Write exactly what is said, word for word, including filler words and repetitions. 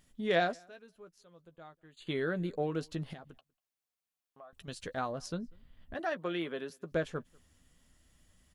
Yes, that is what some of the doctors here and the oldest inhabitants remarked, Mister Allison, and I believe it is the better